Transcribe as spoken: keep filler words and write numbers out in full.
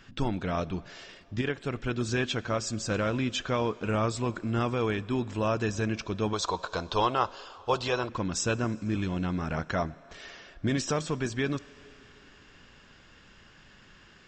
U tom gradu direktor preduzeća Kasim Sarajlić kao razlog naveo je dug vlade Zeničko-Dobojskog kantona od jedan zarez sedam miliona maraka. Ministarstvo bezbjednosti